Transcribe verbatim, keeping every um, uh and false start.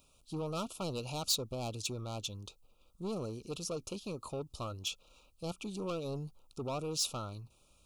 You will not find it half so bad as you imagined. Really, it is like taking a cold plunge. After you are in, the water is fine.